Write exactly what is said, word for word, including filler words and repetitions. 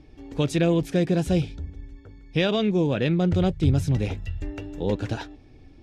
こちらをお使いください。部屋番号は連番となっていますので、大方